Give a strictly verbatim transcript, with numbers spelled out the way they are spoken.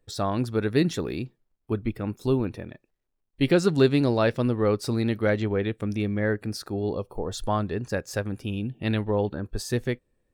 songs, but eventually would become fluent in it. Because of living a life on the road, Selena graduated from the American School of Correspondence at seventeen and enrolled in Pacific